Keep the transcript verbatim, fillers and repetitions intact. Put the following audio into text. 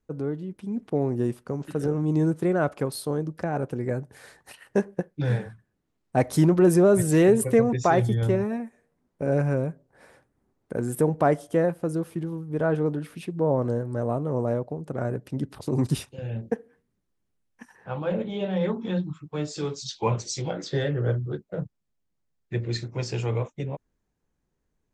jogador de ping-pong. Aí ficamos fazendo o menino treinar, porque é o sonho do cara, tá ligado? É, Aqui no Brasil, às aqui vezes, nunca tem um pai que aconteceria, né? quer. Aham. Às vezes tem um pai que quer fazer o filho virar jogador de futebol, né? Mas lá não, lá é o contrário, é ping-pong. É, a maioria, né? Eu mesmo fui conhecer outros esportes assim mais velho, velho. Doido, pra- Depois que eu comecei a jogar, eu fiquei,